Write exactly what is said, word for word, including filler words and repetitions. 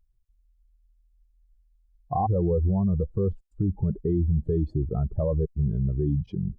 Atta was one of the first frequent Asian faces on television in the region.